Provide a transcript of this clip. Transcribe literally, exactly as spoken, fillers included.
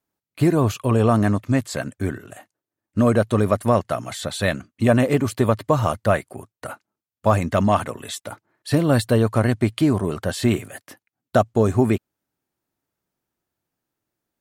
Kirous oli langennut metsän ylle. Noidat olivat valtaamassa sen, ja ne edustivat pahaa taikuutta. Pahinta mahdollista. Sellaista, joka repi kiuruilta siivet. Tappoi huvi